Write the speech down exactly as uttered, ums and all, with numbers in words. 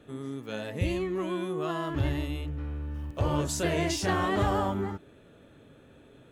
Uvahimru amen. Osei shalom.